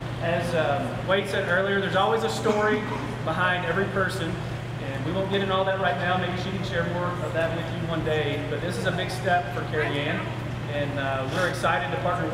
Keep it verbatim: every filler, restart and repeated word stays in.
As um, Wade said earlier, there's always a story behind every person, and we won't get into all that right now. Maybe she can share more of that with you one day, but this is a big step for Carrie Ann, and uh, we're excited to partner with